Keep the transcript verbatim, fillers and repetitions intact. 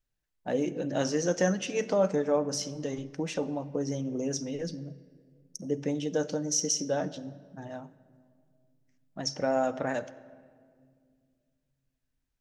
Aí, às vezes até no TikTok eu jogo assim, daí puxa alguma coisa em inglês mesmo, né? Depende da tua necessidade, né? Na real. Mas pra, pra...